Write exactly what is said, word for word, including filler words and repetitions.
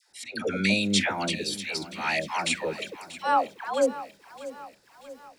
think of the main challenges faced by entrepreneurs.